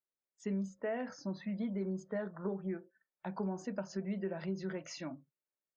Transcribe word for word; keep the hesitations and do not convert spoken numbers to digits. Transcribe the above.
Ces mystères sont suivis des mystères glorieux, à commencer par celui de la résurrection.